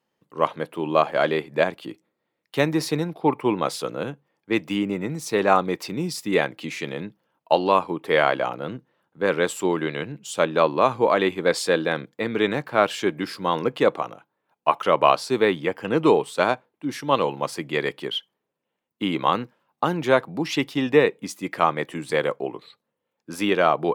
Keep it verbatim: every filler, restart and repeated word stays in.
rahmetullahi aleyh der ki, kendisinin kurtulmasını ve dininin selametini isteyen kişinin, Allahu Teala'nın ve Resulünün sallallahu aleyhi ve sellem emrine karşı düşmanlık yapana, akrabası ve yakını da olsa düşman olması gerekir. İman ancak bu şekilde istikamet üzere olur. Zira bu